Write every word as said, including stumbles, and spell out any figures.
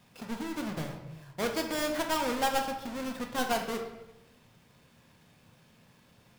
기분 힘든데. 어쨌든 사 강 올라가서 기분이 좋다가도